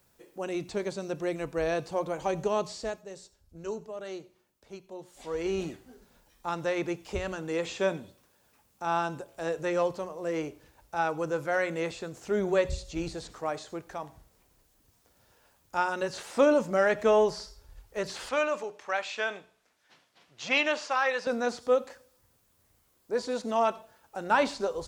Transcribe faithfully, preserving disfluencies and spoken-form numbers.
when he took us in the breaking of bread, talked about how God set this nobody people free, and they became a nation, and uh, they ultimately uh, were the very nation through which Jesus Christ would come. And it's full of miracles. It's full of oppression. Genocide is in this book. This is not a nice little